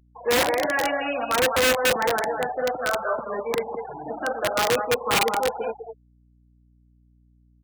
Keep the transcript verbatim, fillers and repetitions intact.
तो ऐसे बारे में हमारे तरफ हमारे वालिद साहब डॉक्टर नजीर सब लगावे के ख्वाहिशों थे